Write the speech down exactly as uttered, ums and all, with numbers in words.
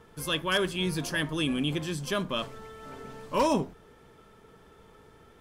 It's like, why would you use a trampoline when you could just jump up? Oh!